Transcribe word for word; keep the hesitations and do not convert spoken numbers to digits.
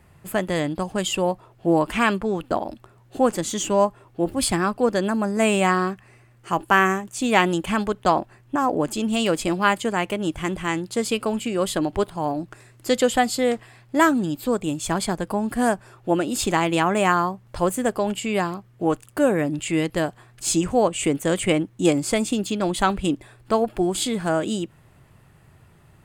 部分的人都会说我看不懂，或者是说我不想要过得那么累啊。好吧，既然你看不懂，那我今天有钱花就来跟你谈谈这些工具有什么不同。这就算是让你做点小小的功课，我们一起来聊聊投资的工具啊。我个人觉得期货、选择权、衍生性金融商品都不适合一